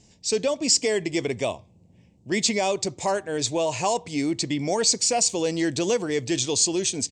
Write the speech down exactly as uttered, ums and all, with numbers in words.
So don't be scared to give it a go. Reaching out to partners will help you to be more successful in your delivery of digital solutions